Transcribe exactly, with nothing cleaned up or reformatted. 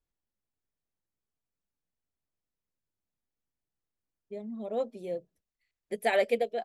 يا نهار ابيض. ده انت على كده